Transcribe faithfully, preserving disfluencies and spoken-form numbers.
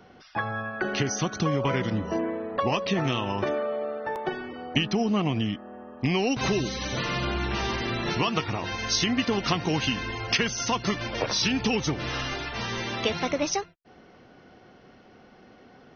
傑作と呼ばれるには訳がある。微糖なのに濃厚。ワンダから新微糖缶コーヒー傑作新登場。傑作でしょ。